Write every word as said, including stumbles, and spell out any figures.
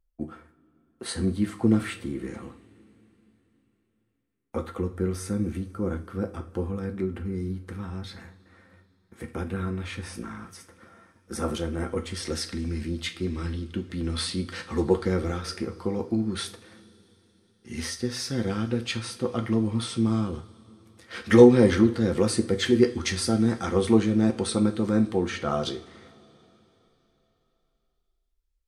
jsem dívku navštívil. Odklopil jsem víko rakve a pohlédl do její tváře. Vypadá na šestnáct. Zavřené oči s lesklými víčky, malý tupý nosík, hluboké vrásky okolo úst. Jistě se ráda často a dlouho smála. Dlouhé žluté vlasy pečlivě učesané a rozložené po sametovém polštáři.